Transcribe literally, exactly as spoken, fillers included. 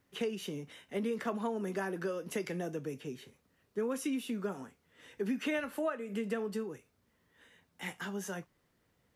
vacation and then come home and got to go and take another vacation. Then what's the issue going? If you can't afford it, then don't do it. And I was like,